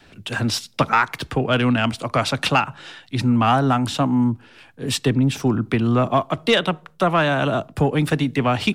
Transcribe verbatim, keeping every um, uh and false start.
Hans dragt på er det jo nærmest at gøre sig klar i sådan meget langsomme, stemningsfulde billeder. Og, og der, der, der var jeg på, ikke? Fordi det var helt